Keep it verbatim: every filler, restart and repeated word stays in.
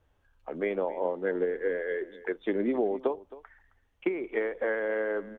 almeno nelle eh, intenzioni di voto, che eh,